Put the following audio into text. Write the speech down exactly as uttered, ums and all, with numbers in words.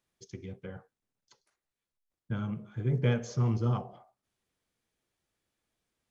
to get there. Um, I think that sums up